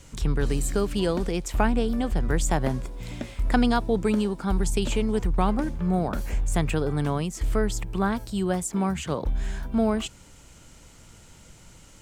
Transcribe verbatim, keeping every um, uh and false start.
Kimberly Schofield. It's Friday, November seventh. Coming up, we'll bring you a conversation with Robert Moore, Central Illinois' first Black U S Marshal. Moore